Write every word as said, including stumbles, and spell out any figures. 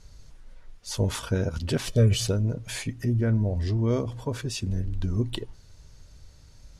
Son frère Jeff Nelson fut également joueur professionnel de hockey.